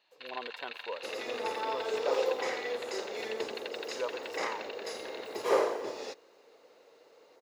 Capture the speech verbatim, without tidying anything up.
one on the ten foot. You're special. You have a design.